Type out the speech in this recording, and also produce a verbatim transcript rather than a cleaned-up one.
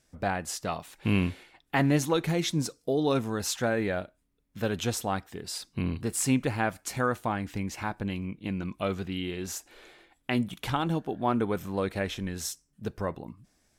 bad stuff. Mm. And there's locations all over Australia that are just like this, mm. that seem to have terrifying things happening in them over the years. And you can't help but wonder whether the location is the problem.